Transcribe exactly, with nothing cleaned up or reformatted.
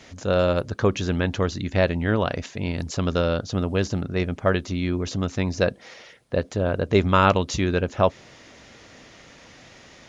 the the coaches and mentors that you've had in your life, and some of the some of the wisdom that they've imparted to you, or some of the things that that uh, that they've modeled to you that have helped